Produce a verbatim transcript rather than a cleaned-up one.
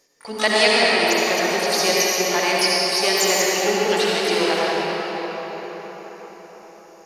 Contenia característiques de deficients diferents, ciència de minúscules i geografia.